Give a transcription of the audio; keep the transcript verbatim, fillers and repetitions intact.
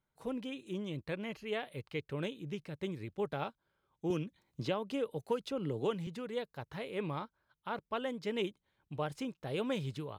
ᱠᱷᱚᱱ ᱜᱮ ᱤᱧ ᱤᱱᱴᱟᱨᱱᱮᱴ ᱨᱮᱭᱟᱜ ᱮᱴᱠᱮᱴᱚᱬᱮ ᱤᱫᱤ ᱠᱟᱛᱮᱧ ᱨᱤᱯᱳᱨᱴᱼᱟ ᱩᱱ ᱡᱟᱣᱜᱮ ᱚᱠᱚᱭ ᱪᱚ ᱞᱚᱜᱚᱱ ᱦᱤᱡᱩᱜ ᱨᱮᱭᱟᱜ ᱠᱟᱛᱷᱟᱭ ᱮᱢᱼᱟ ᱟᱨ ᱯᱟᱞᱮᱱ ᱡᱟᱹᱱᱤᱡ ᱵᱟᱹᱨᱥᱤᱧ ᱛᱟᱭᱚᱢᱮ ᱦᱤᱡᱩᱜᱼᱟ ᱾